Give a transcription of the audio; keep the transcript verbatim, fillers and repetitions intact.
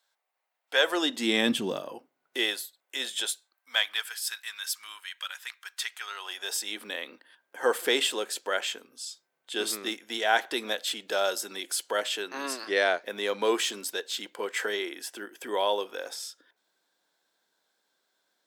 Beverly D'Angelo is is just magnificent in this movie, but I think particularly this evening, her facial expressions, just mm-hmm. the, the acting that she does and the expressions mm. yeah. and the emotions that she portrays through through all of this.